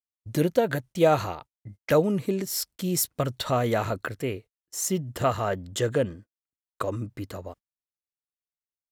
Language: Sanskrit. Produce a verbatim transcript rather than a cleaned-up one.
द्रुतगत्याः डौन्हिल् स्कीस्पर्धायाः कृते सिद्धः जगन् कम्पितवान्।